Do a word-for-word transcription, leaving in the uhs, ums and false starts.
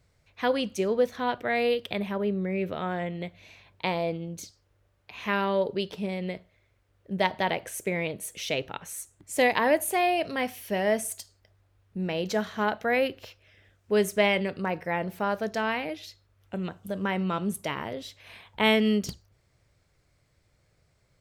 how we deal with heartbreak and how we move on, and how we can that that experience shape us. So I would say my first major heartbreak was when my grandfather died, my mum's dad, and